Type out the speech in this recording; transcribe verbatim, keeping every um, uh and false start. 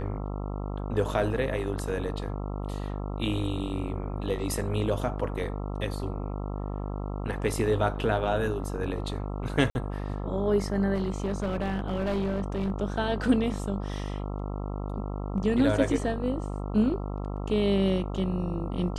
de hojaldre hay dulce de leche. Y le dicen mil hojas porque es un, una especie de baklava de dulce de leche. Uy, oh, suena delicioso. Ahora, ahora yo estoy antojada con eso. Yo no sé si que... sabes ¿Mm? que, que en, en